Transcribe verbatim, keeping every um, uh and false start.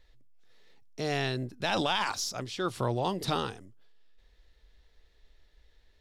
And that lasts, I'm sure, for a long time.